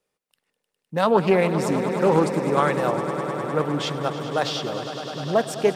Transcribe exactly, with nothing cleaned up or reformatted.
Now we'll hear Annie Z, the co-host of the R N L Revolution Nothing Less show, and let's get